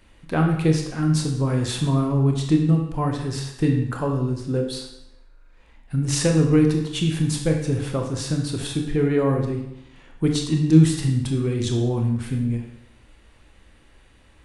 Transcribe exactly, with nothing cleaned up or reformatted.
The anarchist answered by a smile which did not part his thin, colourless lips, and the celebrated chief inspector felt a sense of superiority which induced him to raise a warning finger.